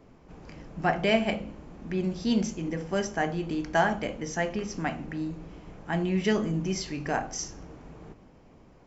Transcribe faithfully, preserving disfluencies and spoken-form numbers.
but there had been hints in the first study data that the cyclist might be unusual in these regards